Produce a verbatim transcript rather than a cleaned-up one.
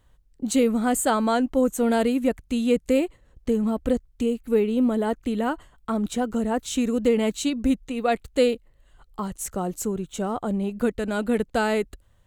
जेव्हा सामान पोहोचवणारी व्यक्ती येते तेव्हा प्रत्येक वेळी मला तिला आमच्या घरात शिरू देण्याची भीती वाटते. आजकाल चोरीच्या अनेक घटना घडतायत.